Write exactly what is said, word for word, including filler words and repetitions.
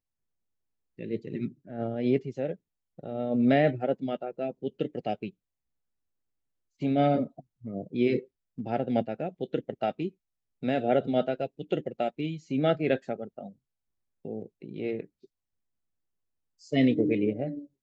चलिए चलिए, अ, ये थी सर, अ, मैं भारत माता का पुत्र प्रतापी। सीमा, हाँ ये, भारत माता का पुत्र प्रतापी, मैं भारत माता का पुत्र प्रतापी सीमा की रक्षा करता हूँ। तो ये सैनिकों के लिए है।